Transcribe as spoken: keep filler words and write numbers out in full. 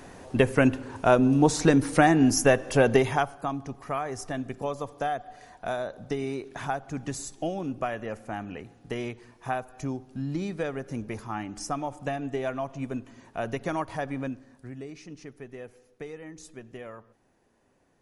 different uh, Muslim friends that uh, they have come to Christ, and because of that, uh, they had to disown by their family. They have to leave everything behind. Some of them, they are not even, uh, they cannot have even relationship with their parents, with their